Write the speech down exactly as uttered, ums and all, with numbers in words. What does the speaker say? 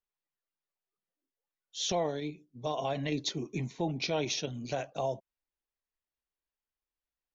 Sorry, but I need to inform Jason that our